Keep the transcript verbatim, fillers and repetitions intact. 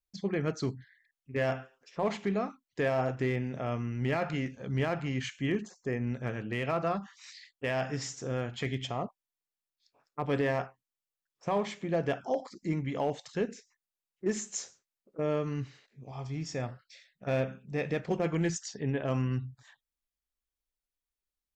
das Problem, hör zu. Der Schauspieler, der den ähm, Miyagi, Miyagi spielt, den äh, Lehrer da, der ist äh, Jackie Chan. Aber der Schauspieler, der auch irgendwie auftritt, ist, ähm, boah, wie hieß er? Äh, der, der Protagonist in ähm,